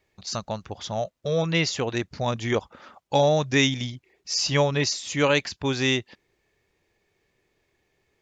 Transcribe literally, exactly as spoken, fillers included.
cinquante pour cent. On est sur des points durs en daily. Si on est surexposé,